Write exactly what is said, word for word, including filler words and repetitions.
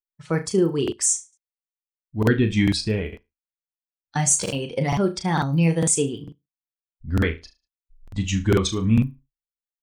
For two weeks. Where did you stay? I stayed in a hotel near the sea. Great. Did you go swimming?